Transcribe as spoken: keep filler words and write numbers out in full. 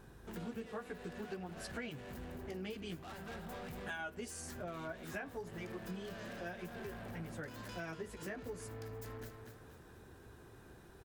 It would be perfect to put them on the screen, and maybe uh, these uh, examples they would need. Uh, it, I mean, sorry, uh, these examples